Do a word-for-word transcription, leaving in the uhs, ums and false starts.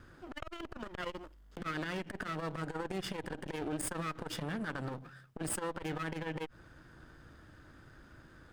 വരവേൽപ്പുമുണ്ടായിരുന്നു. നാലായിട്ടക്കാവ് ഭഗവതി ക്ഷേത്രത്തിലെ ഉത്സവാഘോഷങ്ങൾ നടന്നു. ഉത്സവ പരിപാടികളുടെ